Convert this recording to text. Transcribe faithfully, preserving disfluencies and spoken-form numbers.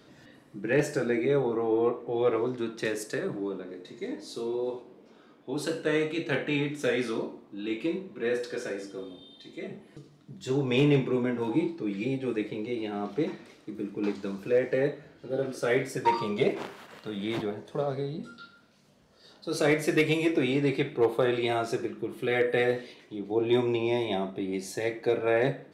Breast अलग है और ओवरऑल जो चेस्ट है वो अलग है, ठीक है। सो हो सकता है कि अड़तीस साइज हो लेकिन ब्रेस्ट का साइज कम हो, ठीक है। जो मेन इम्प्रूवमेंट होगी तो ये जो देखेंगे यहाँ पे ये बिल्कुल एकदम फ्लैट है। अगर हम साइड से देखेंगे तो ये जो है थोड़ा आगे ये सो so, साइड से देखेंगे तो ये देखिए प्रोफाइल यहाँ से बिल्कुल फ्लैट है, ये वॉल्यूम नहीं है, यहाँ पे ये सैग कर रहा है